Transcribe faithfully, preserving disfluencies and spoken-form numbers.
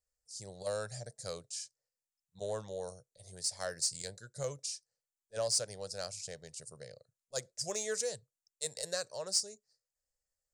he learned how to coach more and more, and he was hired as a younger coach. Then all of a sudden, he wins a national championship for Baylor. Like, twenty years in. And and that, honestly,